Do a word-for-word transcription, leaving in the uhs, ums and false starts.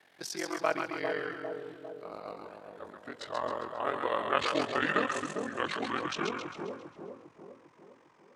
to see everybody here. Um, having a good time. I'm a Nashville native. Nashville native.